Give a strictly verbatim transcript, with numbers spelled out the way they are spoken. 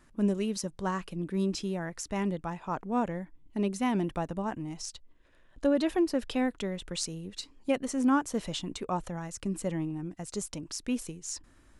when the leaves of black and green tea are expanded by hot water and examined by the botanist. Though a difference of character is perceived, yet this is not sufficient to authorize considering them as distinct species.